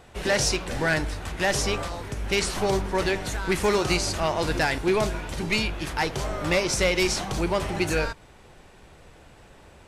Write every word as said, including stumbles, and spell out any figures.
Classic brand, classic, tasteful product. We follow this uh, all the time. We want to be, if I may say this, we want to be the